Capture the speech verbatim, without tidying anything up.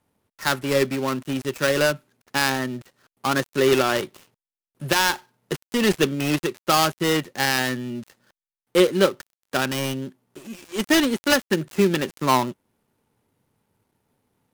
have the Obi-Wan teaser trailer, and honestly, like, that, as soon as the music started, and it looked stunning, it's only, it's less than two minutes long,